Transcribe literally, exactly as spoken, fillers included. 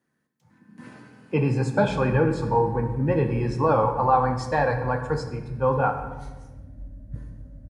It is especially noticeable when humidity is low, allowing static electricity to build up.